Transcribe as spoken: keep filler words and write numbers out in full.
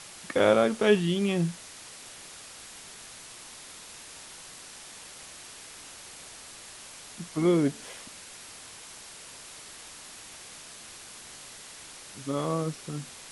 Caraca, tadinha. Putz, nossa.